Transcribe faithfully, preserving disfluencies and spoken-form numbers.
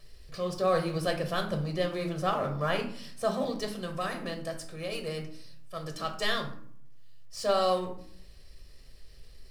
closed door, he was like a phantom. We never even saw him, right? It's a whole different environment that's created from the top down. So